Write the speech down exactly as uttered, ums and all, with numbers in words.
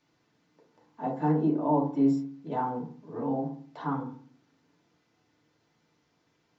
I can't eat all of this Yang Rou Tang